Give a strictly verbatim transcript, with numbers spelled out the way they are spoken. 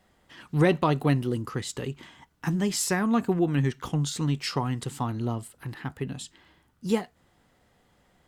read by Gwendoline Christie, and they sound like a woman who's constantly trying to find love and happiness. Yet,